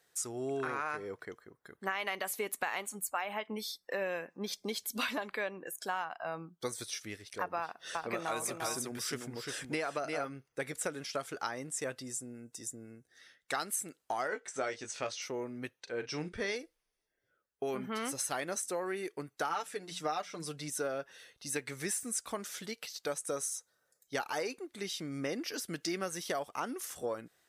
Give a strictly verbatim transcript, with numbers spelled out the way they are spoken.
So, ah, okay, okay, okay, okay. Nein, nein, dass wir jetzt bei eins und zwei halt nicht äh, nicht nicht spoilern können, ist klar. Ähm, Sonst wird's schwierig, glaube aber, ich. Aber genau, alles genau. Alles umschiffen muss. Nee, aber nee, ähm, da gibt's halt in Staffel eins ja diesen diesen ganzen Arc, sage ich jetzt fast schon, mit äh, Junpei und mhm. seiner Story. Und da, finde ich, war schon so dieser dieser Gewissenskonflikt, dass das ja eigentlich ein Mensch ist, mit dem er sich ja auch anfreundet.